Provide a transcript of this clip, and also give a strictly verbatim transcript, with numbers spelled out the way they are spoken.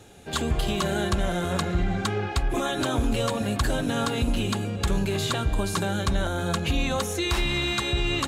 Chukiana, maana ungeonekana wengi tungesha kosana. Hiyo siri